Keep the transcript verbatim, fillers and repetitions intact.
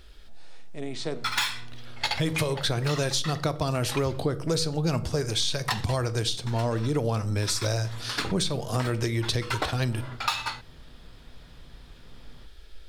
And he said, hey, folks, I know that snuck up on us real quick. Listen, we're going to play the second part of this tomorrow. You don't want to miss that. We're so honored that you take the time to